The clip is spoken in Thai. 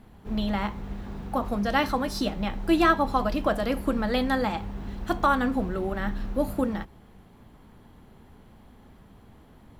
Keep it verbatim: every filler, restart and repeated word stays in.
นี้แหละกว่าผมจะได้เขามาเขียนเนี่ยก็ยากพอๆกับที่กว่าจะได้คุณมาเล่นนั่นแหละถ้าตอนนั้นผมรู้นะว่าคุณอะ